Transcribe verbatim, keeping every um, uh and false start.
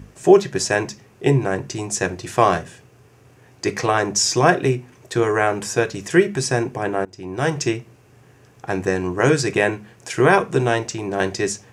forty percent in nineteen seventy-five, declined slightly to around thirty-three percent by nineteen ninety, and then rose again throughout the nineteen nineties